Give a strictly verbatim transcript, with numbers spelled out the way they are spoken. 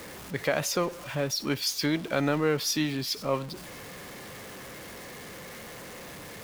The castle has withstood a number of sieges of the